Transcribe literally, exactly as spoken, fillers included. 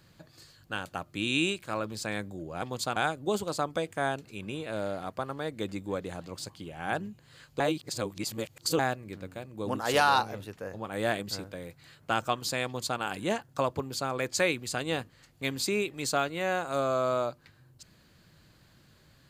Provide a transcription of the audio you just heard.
Nah tapi kalau misalnya gue mau sama, gue suka sampaikan ini uh, apa namanya gaji gue di Hard Rock sekian, baik sekian gitu kan. Gue mun aya M C T, mun aya M C T. Nah kalau misalnya mun sana aya, kalaupun misalnya let's say misalnya M C misalnya uh,